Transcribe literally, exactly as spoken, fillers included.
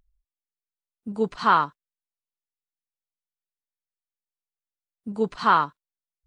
गुफा गुफा